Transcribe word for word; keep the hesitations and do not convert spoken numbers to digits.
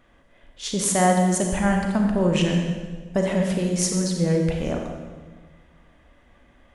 she said with apparent composure, but her face was very pale.